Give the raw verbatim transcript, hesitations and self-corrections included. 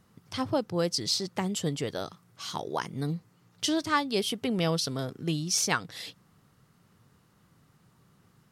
他会不会只是单纯觉得好玩呢？就是他也许并没有什么理想，